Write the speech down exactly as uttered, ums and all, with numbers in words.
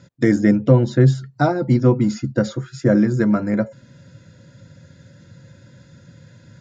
Desde entonces, ha habido visitas oficiales de manera